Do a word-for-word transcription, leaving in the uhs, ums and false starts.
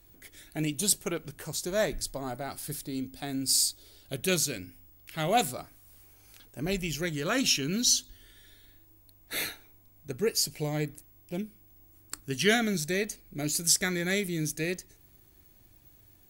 and it does put up the cost of eggs by about fifteen pence a dozen. However, they made these regulations. The Brits supplied them, the Germans did, most of the Scandinavians did,